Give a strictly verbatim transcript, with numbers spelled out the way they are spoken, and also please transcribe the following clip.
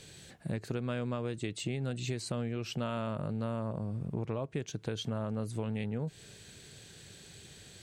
które mają małe dzieci, no dzisiaj są już na, na urlopie, czy też na, na zwolnieniu.